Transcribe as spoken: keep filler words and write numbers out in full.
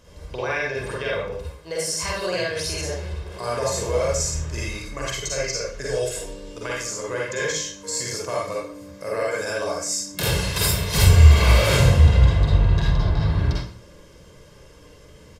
Bland and forgettable. This is heavily under-seasoned. I'm lost for words. The mashed potato is awful. The makers of a great dish, excuse the pun, but are out in their lives.